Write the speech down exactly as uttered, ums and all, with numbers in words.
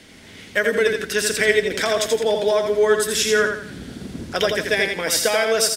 Everybody that participated in the College Football Blog Awards this year, I'd like to thank my stylist,